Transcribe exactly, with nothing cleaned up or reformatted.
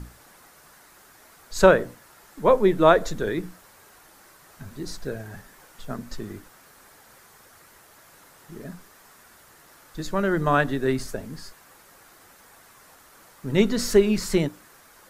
So, what we'd like to do, I'll just uh, jump to here. Just want to remind you these things. We need to see sin